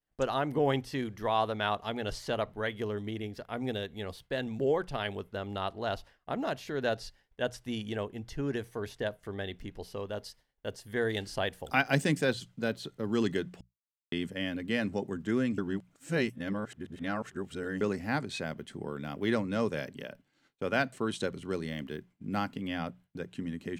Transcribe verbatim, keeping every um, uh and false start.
but I'm going to draw them out. I'm going to set up regular meetings. I'm going to, you know, spend more time with them, not less. I'm not sure that's that's the, you know, intuitive first step for many people. So that's that's very insightful. I, I think that's that's a really good point, Steve. And again, what we're doing here, we really have a saboteur or not. We don't know that yet. So that first step is really aimed at knocking out that communication